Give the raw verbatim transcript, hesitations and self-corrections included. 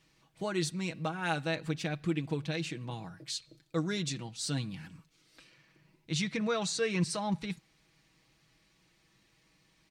what is meant by that which I put in quotation marks, original sin. As you can well see in Psalm fifty,